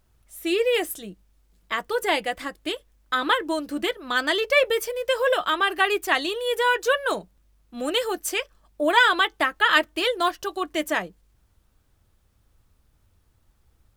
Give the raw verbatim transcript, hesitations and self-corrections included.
Seriously, এত জায়গা থাকতে আমার বন্ধুদের মানালিটাই বেছে নিতে হল আমার গাড়ি চালিয়ে নিয়ে যাওয়ার জন্য? মনে হচ্ছে ওরা আমার টাকা আর তেল নষ্ট করতে চায়!